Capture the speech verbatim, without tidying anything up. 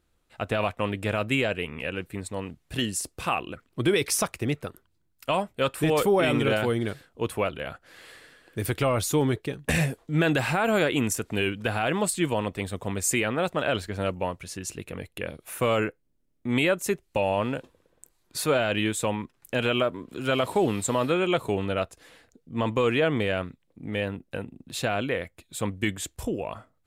att det har varit någon gradering eller det finns någon prispall. Och du är exakt i mitten. Ja, jag har två, det är två äldre och två yngre. Och två äldre, ja. Det förklarar så mycket. Men det här har jag insett nu. Det här måste ju vara någonting som kommer senare, att man älskar sina barn precis lika mycket. För med sitt barn så är det ju som en rela- relation, som andra relationer, att man börjar med, med en, en kärlek som byggs på